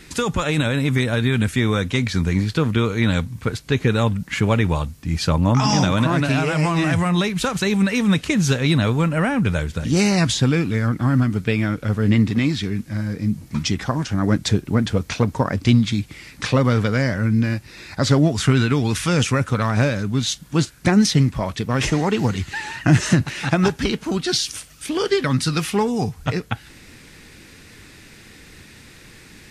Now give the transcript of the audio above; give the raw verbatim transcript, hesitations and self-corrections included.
Still put, you know, if you're doing a few uh, gigs and things, you still do, you know, put stick an old Showaddywaddy song on, oh, you know, and, crikey, and, and yeah, everyone, yeah. everyone leaps up. So even even the kids that, you know, weren't around in those days. Yeah, absolutely. I, I remember being over in Indonesia, uh, in Jakarta, and I went to went to a club, quite a dingy club over there, and uh, as I walked through the door, the first record I heard was, was Dancing Party by Showaddywaddy. and, and the people just flooded onto the floor. It,